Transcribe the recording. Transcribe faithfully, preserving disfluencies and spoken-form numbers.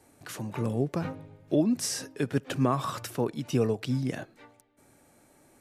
vom Glauben und über die Macht von Ideologien.